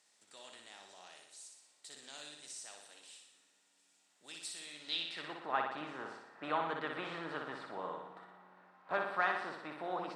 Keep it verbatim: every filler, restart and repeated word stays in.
God in our lives, to know this salvation. We too need to look like Jesus beyond the divisions of this world. Pope Francis, before he